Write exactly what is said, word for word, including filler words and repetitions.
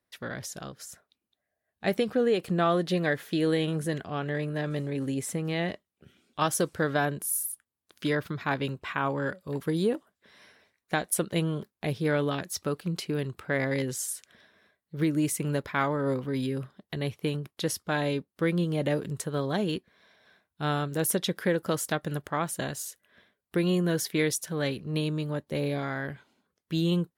for ourselves. I think really acknowledging our feelings and honoring them and releasing it also prevents fear from having power over you. That's something I hear a lot spoken to in prayer, is releasing the power over you. And I think just by bringing it out into the light, um, that's such a critical step in the process. Bringing those fears to light, naming what they are, being